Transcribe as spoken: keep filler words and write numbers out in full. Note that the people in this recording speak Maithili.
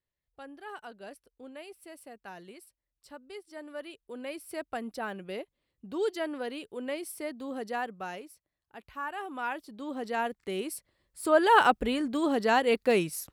पन्द्रह अगस्त उन्नैस सए सैंतालिस, छब्बीस जनवरी उन्नैस सए पनचानबे, दू जनवरी उन्नैस सए दू हजार बाइस, अठारह मार्च दू हजार तेइस, सोलह अप्रिल दू हजार एकैस।